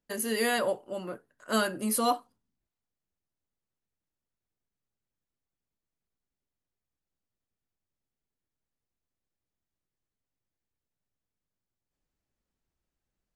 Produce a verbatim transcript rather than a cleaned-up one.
但是因为我我们呃，你说